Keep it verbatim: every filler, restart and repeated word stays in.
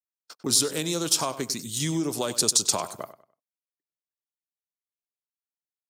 Was there any other topic that you would have liked us to talk about?